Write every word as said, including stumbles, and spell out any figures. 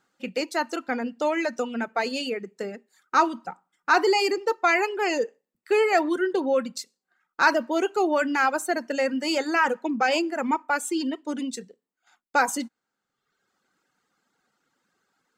கிட்டே சத்ருக்கணன் தோல்ல தொங்குன பையை எடுத்து அவுத்தான். அதுல இருந்த பழங்கள் கீழே உருண்டு ஓடிச்சு. அதை பொறுக்க ஓடின அவசரத்துல இருந்து எல்லாருக்கும் பயங்கரமா பசின்னு புரிஞ்சுது. பசி